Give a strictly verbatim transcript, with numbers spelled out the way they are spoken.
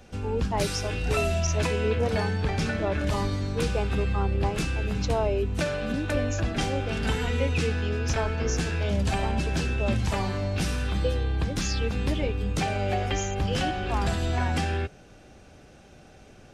four types of rooms available on booking dot com. You can book online and enjoy it. You can see more than one hundred reviews of this hotel on booking dot com. Its review rating is eight point nine.